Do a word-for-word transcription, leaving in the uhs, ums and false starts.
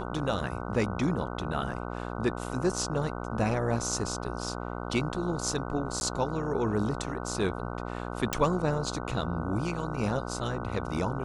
deny, they do not deny, that for this night they are our sisters, gentle or simple, scholar or illiterate servant. For twelve hours to come, we on the outside have the honor